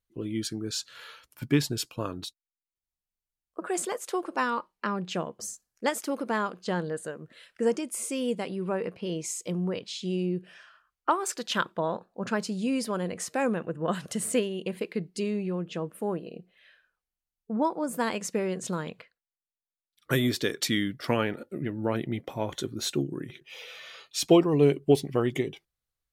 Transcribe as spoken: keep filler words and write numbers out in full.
people are using this for business plans. Well, Chris, let's talk about our jobs. Let's talk about journalism, because I did see that you wrote a piece in which you asked a chatbot or tried to use one and experiment with one to see if it could do your job for you. What was that experience like? I used it to try and write me part of the story. Spoiler alert, wasn't very good.